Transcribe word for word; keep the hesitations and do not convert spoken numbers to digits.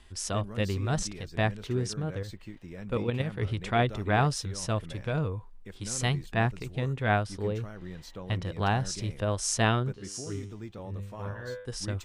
himself that he must get back to his mother, but whenever he tried to rouse himself to go, he sank back again drowsily, and at last he fell sound asleep on the sofa.